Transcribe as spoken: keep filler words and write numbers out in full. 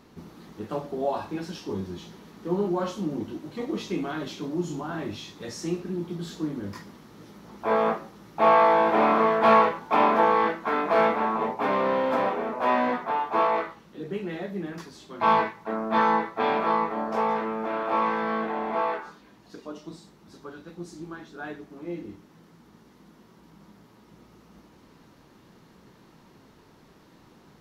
metalcore, tem essas coisas. Eu não gosto muito. O que eu gostei mais, que eu uso mais, é sempre o Tube Screamer. Ele é bem leve, né? Vocês podem... Você pode, você pode até conseguir mais drive com ele.